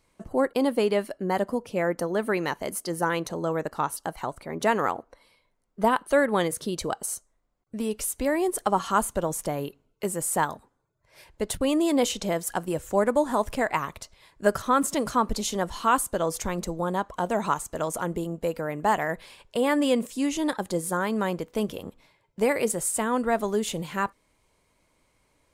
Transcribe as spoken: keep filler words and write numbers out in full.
support innovative medical care delivery methods designed to lower the cost of healthcare in general. That third one is key to us. The experience of a hospital stay is a sell. Between the initiatives of the Affordable Health Care Act, the constant competition of hospitals trying to one-up other hospitals on being bigger and better, and the infusion of design-minded thinking, there is a sound revolution happening.